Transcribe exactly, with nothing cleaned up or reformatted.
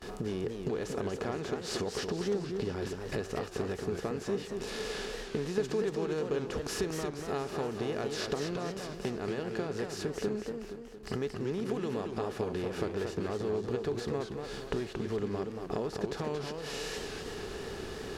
die U S-amerikanische S W O G-Studie, die heißt S achtzehn sechsundzwanzig. In dieser Studie wurde Brentuximab A V D als Standard in Amerika, sechs Zyklen, mit Nivolumab A V D verglichen, also Brentuximab durch Nivolumab ausgetauscht.